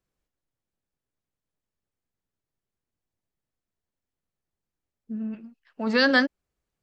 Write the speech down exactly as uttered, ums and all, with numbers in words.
嗯，我觉得能